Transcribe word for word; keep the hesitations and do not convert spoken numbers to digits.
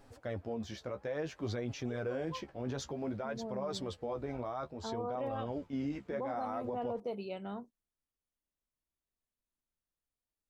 ficar em pontos estratégicos, é itinerante, onde as comunidades Muito próximas bem. podem ir lá com o seu Agora, galão e pegar água. Da loteria, não?